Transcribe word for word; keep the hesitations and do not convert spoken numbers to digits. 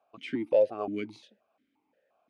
A tree falls in the woods.